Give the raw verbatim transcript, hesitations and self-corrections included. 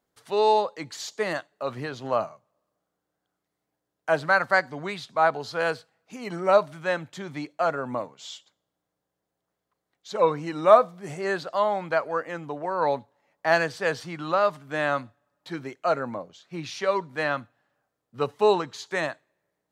full extent of his love. As a matter of fact, the Wuest Bible says he loved them to the uttermost. So he loved his own that were in the world, and it says he loved them to the uttermost. He showed them the full extent